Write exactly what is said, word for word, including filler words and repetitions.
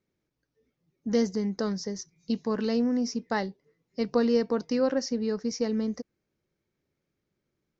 Desde entonces, y por ley municipal, el polideportivo recibió oficialmente su nombre.